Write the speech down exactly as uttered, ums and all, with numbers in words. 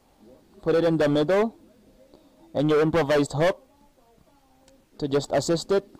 put it in the middle, and your improvised hook to just assist it.